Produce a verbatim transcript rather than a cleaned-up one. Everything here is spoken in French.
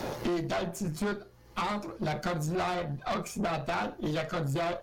et d'altitude entre la cordillère occidentale et la cordillère